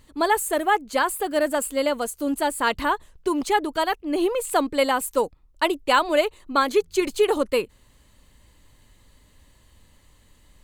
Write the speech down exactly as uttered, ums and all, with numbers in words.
मला सर्वात जास्त गरज असलेल्या वस्तूंचा साठा तुमच्या दुकानात नेहमीच संपलेला असतो आणि त्यामुळे माझी चिडचीड होते.